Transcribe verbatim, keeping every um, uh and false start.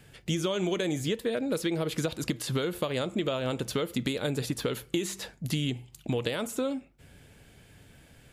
Die sollen modernisiert werden, deswegen habe ich gesagt, es gibt zwölf Varianten. Die Variante zwölf, die B sechs eins zwei zwölf, ist die modernste.